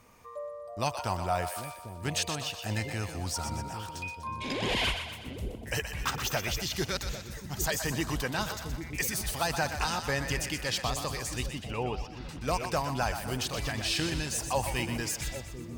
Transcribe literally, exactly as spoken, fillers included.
Lockdown Live wünscht euch eine geruhsame Nacht. Äh, hab ich da richtig gehört? Was heißt denn hier gute Nacht? Es ist Freitagabend, jetzt geht der Spaß doch erst richtig los. Lockdown Live wünscht euch ein schönes, aufregendes